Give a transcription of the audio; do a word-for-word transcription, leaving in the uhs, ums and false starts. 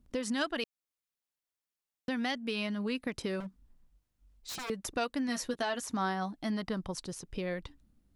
There's nobody. There med be in a week or two. She had spoken this without a smile, and the dimples disappeared.